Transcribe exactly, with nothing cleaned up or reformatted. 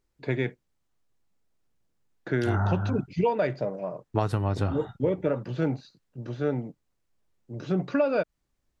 되게 그 겉으로 아, 드러나 있잖아. 맞아, 맞아. 뭐, 뭐였더라? 무슨 무슨 무슨 플라자